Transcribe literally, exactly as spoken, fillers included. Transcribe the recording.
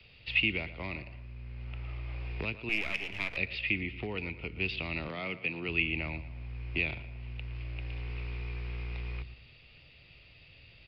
X P back on it. Luckily, I didn't have X P before and then put Vista on it, or I would have been really, you know, yeah.